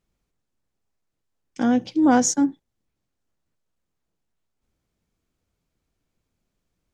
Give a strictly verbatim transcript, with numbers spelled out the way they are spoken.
Ah, que massa.